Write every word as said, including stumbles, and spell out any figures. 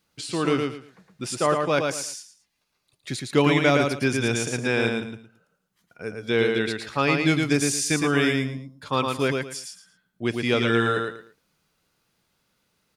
sort of the Starplex just going about its business, and then uh, there, there's kind of this simmering conflict with the other